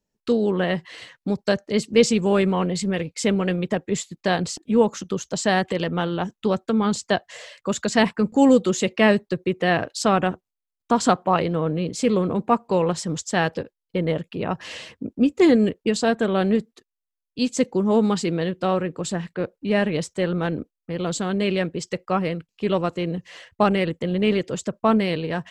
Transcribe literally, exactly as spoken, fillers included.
tuulee, mutta vesivoima on esimerkiksi semmoinen, mitä pystytään juoksutusta säätelemällä tuottamaan sitä, koska sähkön kulutus ja käyttö pitää saada tasapainoon, niin silloin on pakko olla semmoista säätöenergiaa. Miten, jos ajatellaan nyt, itse kun hommasimme nyt aurinkosähköjärjestelmän, meillä on neljä pilkku kaksi kilowatin paneelit, eli neljätoista paneelia,